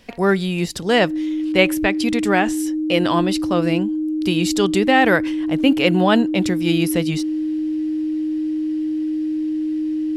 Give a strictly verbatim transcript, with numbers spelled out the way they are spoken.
where you used to live, they expect you to dress in Amish clothing. Do you still do that? Or I think in one interview you said you